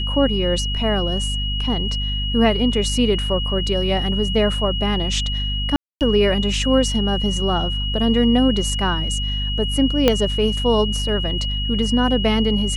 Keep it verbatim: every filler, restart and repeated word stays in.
courtiers Perillus, Kent, who had interceded for Cordelia and was therefore banished, comes to Lear and assures him of his love, but under no disguise, but simply as a faithful old servant who does not abandon his